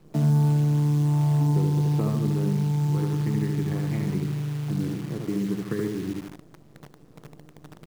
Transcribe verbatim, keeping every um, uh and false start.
the thumb and then whatever finger you have handy, and then at the end of the phrase,